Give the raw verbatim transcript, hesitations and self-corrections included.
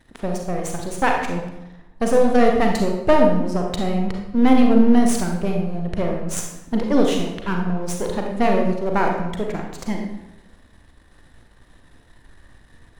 at first very satisfactory, as although plenty of bone was obtained, many were most ungainly in appearance, and ill-shaped animals that had very little about them to attract attention.